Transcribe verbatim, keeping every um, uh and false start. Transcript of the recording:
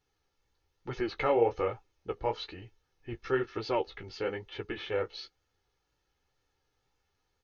With his co-author, Nepovsky, he proved results concerning Chebyshev's.